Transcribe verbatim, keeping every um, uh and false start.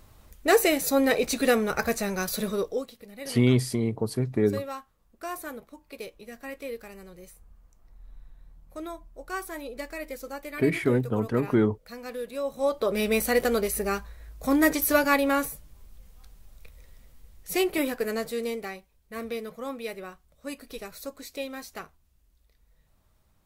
なぜそんないちグラムの赤ちゃんがそれほど大きくなれるのか。Sim, sim, com そ certeza. れはお母さんのポッケで抱かれているからなのです。このお母さんに抱かれて育てられるというところからカンガルー療法と命名されたのですが、こんな実話があります。せんきゅうひゃくななじゅうねんだい、南米のコロンビアでは保育器が不足していました。